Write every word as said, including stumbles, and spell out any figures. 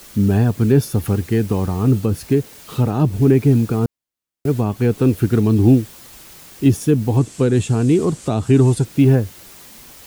मैं अपने सफ़र के दौरान बस के ख़राब होने के इम्कान में वाक़ईतन फ़िक्रमंद हूँ। इससे बहुत परेशानी और ताख़ीर हो सकती है।